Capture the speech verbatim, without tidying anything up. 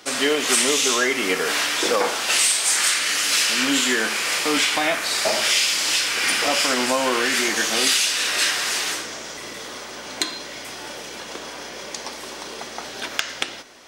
What you do is remove the radiator. So remove your hose clamps, upper and lower radiator hose.